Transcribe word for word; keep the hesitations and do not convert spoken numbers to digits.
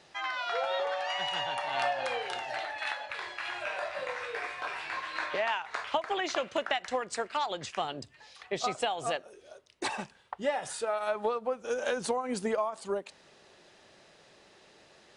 Yeah, hopefully she'll put that towards her college fund if she uh, sells uh, it. Uh, yes, uh, well, as long as the Arthric